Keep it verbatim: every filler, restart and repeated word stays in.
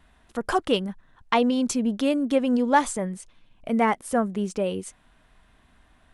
For cooking, I mean to begin giving you lessons in that some of these days.